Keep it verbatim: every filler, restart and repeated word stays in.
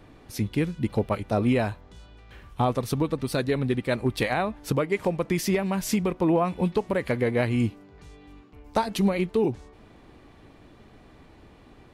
singkir di Coppa Italia. Hal tersebut tentu saja menjadikan U C L sebagai kompetisi yang masih berpeluang untuk mereka gagahi. Tak cuma itu,